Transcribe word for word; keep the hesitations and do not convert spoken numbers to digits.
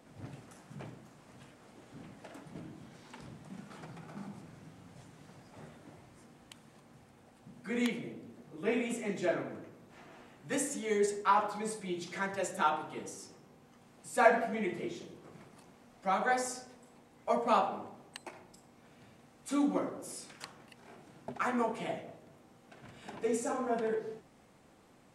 Good evening, ladies and gentlemen. This year's Optimist Speech contest topic is cyber communication. Progress or problem? Two words. I'm okay. They sound rather